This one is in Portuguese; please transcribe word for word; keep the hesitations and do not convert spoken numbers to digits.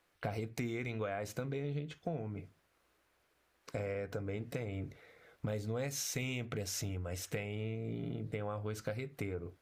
Carreteira, em Goiás também a gente come. É, também tem. Mas não é sempre assim, mas tem, tem um arroz carreteiro.